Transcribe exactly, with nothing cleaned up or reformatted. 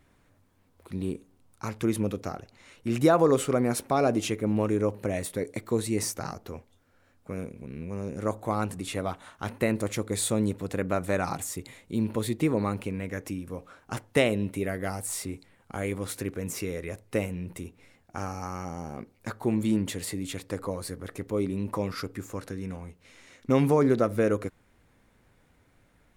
Quindi altruismo totale. Il diavolo sulla mia spalla dice che morirò presto, e, e così è stato. Rocco Hunt diceva: attento a ciò che sogni, potrebbe avverarsi, in positivo ma anche in negativo. Attenti ragazzi ai vostri pensieri, attenti a, a convincersi di certe cose, perché poi l'inconscio è più forte di noi. Non voglio davvero che